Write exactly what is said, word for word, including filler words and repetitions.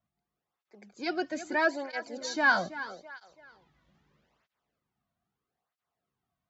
Где бы ты сразу не отвечал?